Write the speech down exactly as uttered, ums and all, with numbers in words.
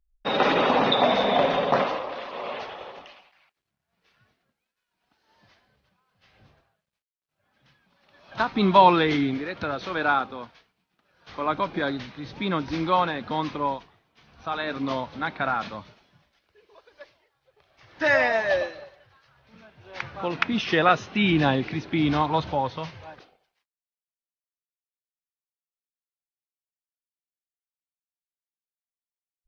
Tap in volley in diretta da Soverato con la coppia Crispino Zingone contro Salerno Naccarato. Colpisce la stina il Crispino, lo sposo.